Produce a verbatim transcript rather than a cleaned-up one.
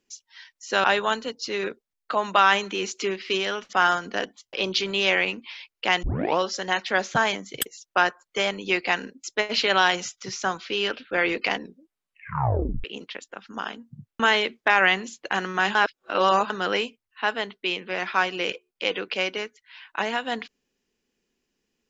So I wanted to combine these two fields, found that engineering can do also natural sciences, but then you can specialize to some field where you can be interest of mine. My parents and my whole family haven't been very highly educated. I haven't